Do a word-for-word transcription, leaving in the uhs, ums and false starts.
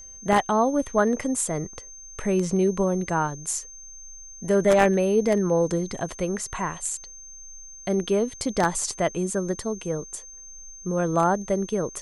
that all with one consent praise newborn gods, though they are made and molded of things past, and give to dust that is a little guilt more laud than guilt